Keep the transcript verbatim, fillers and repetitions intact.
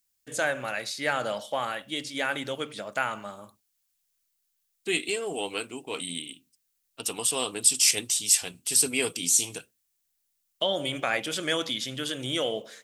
在马来西亚的话，业绩压力都会比较大吗？对，因为我们如果以呃怎么说呢，我们是全提成，就是没有底薪的。哦，明白，就是没有底薪，就是你有